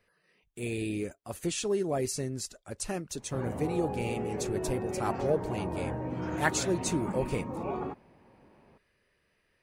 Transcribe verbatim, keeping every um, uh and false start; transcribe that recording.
a officially licensed attempt to turn a video game into a tabletop role-playing game. Actually, two. Okay.